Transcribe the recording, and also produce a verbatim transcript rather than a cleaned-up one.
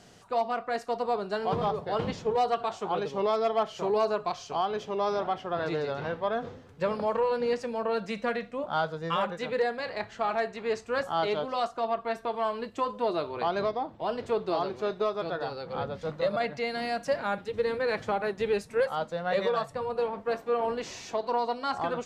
Offer price কত পাবেন জানেন? অনলি ষোলো হাজার পাঁচশো। অনলি ষোলো হাজার পাঁচশো। ষোলো হাজার পাঁচশো। অনলি ষোলো হাজার পাঁচশো টাকা পেয়ে যাবেন। এরপরে যেমন Motorola নিয়েছে Motorola জি থার্টি টু, আচ্ছা আট জিবি RAM এর একশো আঠাশ জিবি স্টোরেজ, এগুলো আজকে অফার প্রাইস পাবেন অনলি চোদ্দ হাজার করে। অনলি কত? অনলি চোদ্দ হাজার। অনলি চোদ্দ হাজার টাকা। আচ্ছা চোদ্দ। এম আই টেন আই আছে আট জিবি RAM এর একশো আঠাশ জিবি স্টোরেজ, আচ্ছা এগুলো আজকে আমাদের অফার প্রাইস পাবেন অনলি সতেরো হাজার না, আজকে দেব